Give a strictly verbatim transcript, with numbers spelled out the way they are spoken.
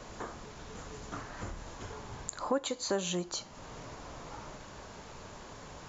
хочется жить